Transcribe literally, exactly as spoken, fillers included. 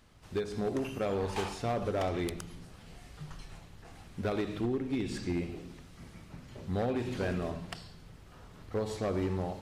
gdje smo upravo se sabrali da liturgijski, molitveno proslavimo